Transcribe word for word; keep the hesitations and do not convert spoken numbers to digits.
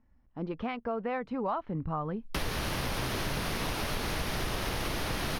And you can't go there too often, Polly.